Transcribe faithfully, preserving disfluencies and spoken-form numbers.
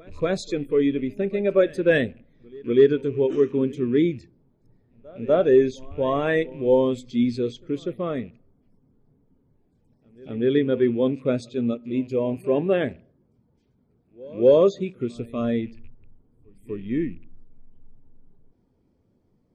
question for you to be thinking about today related to what we're going to read. And that is, why was Jesus crucified? And really maybe one question that leads on from there. Was he crucified for you?